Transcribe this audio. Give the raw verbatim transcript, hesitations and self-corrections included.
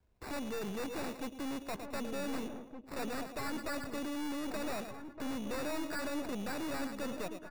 गरजेचें की तुमी फक्त बोली सगळें टायमपास करून न्हू जाल्यार तुमी बरोवन काडून सुद्दां रियाज करचो.